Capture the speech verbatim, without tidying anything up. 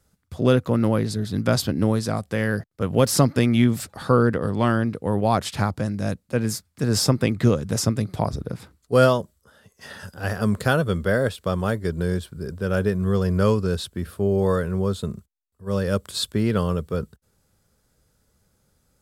political noise, there's investment noise out there, but what's something you've heard or learned or watched happen that that is that is something good, that's something positive? Well, I, I'm kind of embarrassed by my good news that, that I didn't really know this before and wasn't really up to speed on it, but